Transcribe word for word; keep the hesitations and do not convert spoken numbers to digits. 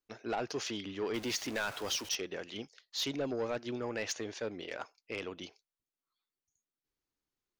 L'altro figlio e destinato a succedergli si innamora di una onesta infermiera, Elodie.